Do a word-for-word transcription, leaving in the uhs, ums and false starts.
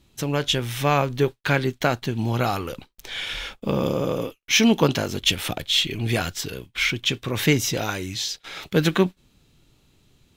la ceva de o calitate morală. Uh, și nu contează ce faci în viață și ce profesie ai, pentru că